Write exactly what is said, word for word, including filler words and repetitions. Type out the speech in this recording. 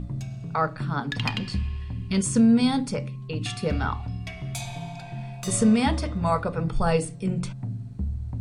our content in semantic H T M L. The semantic markup implies intent